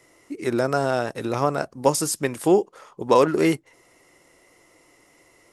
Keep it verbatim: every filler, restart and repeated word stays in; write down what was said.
اللي انا اللي هو انا باصص من فوق وبقول له ايه